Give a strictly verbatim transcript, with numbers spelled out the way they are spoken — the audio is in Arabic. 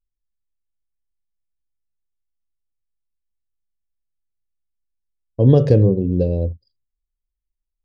هما كانوا ال-